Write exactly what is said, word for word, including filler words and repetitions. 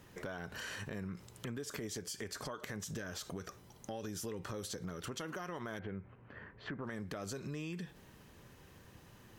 that. And in this case, it's it's Clark Kent's desk with all these little post-it notes, which I've got to imagine Superman doesn't need.